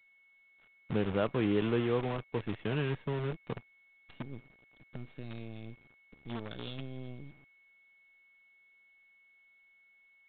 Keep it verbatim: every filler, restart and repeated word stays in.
¿Verdad? Pues y él lo llevó como exposición en ese momento. Sí, entonces igual